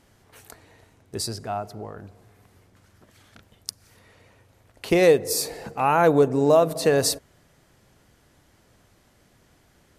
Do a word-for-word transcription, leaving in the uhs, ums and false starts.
This is God's word. Kids, I would love to